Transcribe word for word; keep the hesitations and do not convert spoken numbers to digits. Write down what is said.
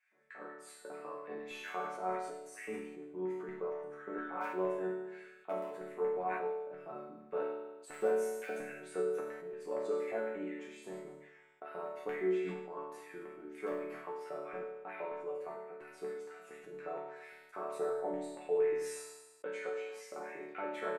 cards, um, and his shots. Obviously, the same, he moved pretty well. I love him. I've loved him for a while, um, but so that's that's an episode as well. So if you have any interesting uh, players you want to throw in comments, uh, I, I always love talking about that sort of stuff. I can tell comments are almost always atrocious. I I try